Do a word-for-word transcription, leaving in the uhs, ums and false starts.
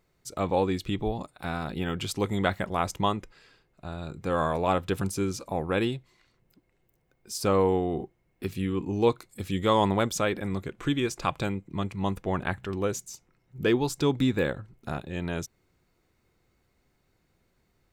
of all these people. Uh, you know, just looking back at last month, uh, there are a lot of differences already. So if you look, if you go on the website and look at previous top ten month, month-born actor lists, they will still be there uh, in as